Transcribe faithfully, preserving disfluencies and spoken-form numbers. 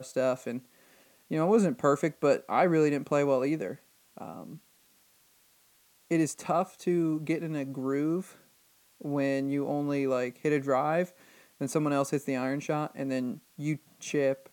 stuff. And, you know, it wasn't perfect, but I really didn't play well either. Um, it is tough to get in a groove when you only, like, hit a drive, then someone else hits the iron shot, and then you chip,